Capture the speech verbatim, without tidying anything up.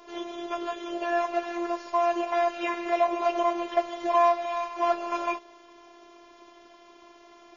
الصالحات يعمل أجرا كثيرا.